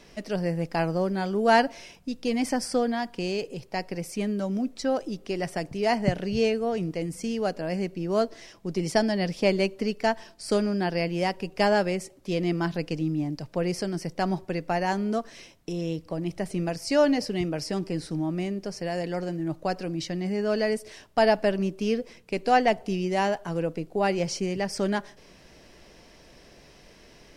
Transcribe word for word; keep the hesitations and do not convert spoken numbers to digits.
metros desde Cardona al lugar, y que en esa zona que está creciendo mucho y que las actividades de riego intensivo a través de pivot, utilizando energía eléctrica, son una realidad que cada vez tiene más requerimientos. Por eso nos estamos preparando eh, con estas inversiones, una inversión que en su momento será del orden de unos cuatro millones de dólares, para permitir que toda la actividad agropecuaria allí de la zona